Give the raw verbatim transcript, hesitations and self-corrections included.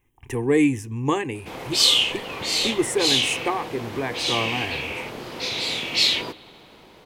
to raise money. He, he, he was selling stock in the Black Star Lions.